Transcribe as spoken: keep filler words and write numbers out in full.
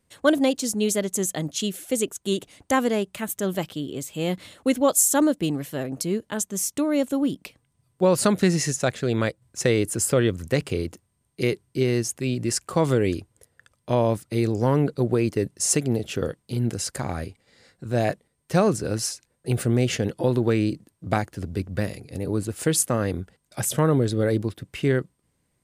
One of Nature's news editors and chief physics geek, Davide Castelvecchi, is here with what some have been referring to as the story of the week. Well, some physicists actually might say it's the story of the decade. It is the discovery of a long-awaited signature in the sky that tells us information all the way back to the Big Bang. And it was the first time astronomers were able to peer